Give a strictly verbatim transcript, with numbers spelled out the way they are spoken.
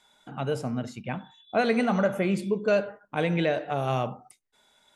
അത് സന്ദർശിക്കാം. അതല്ലെങ്കിൽ നമ്മുടെ ഫേസ്ബുക്ക് അല്ലെങ്കിൽ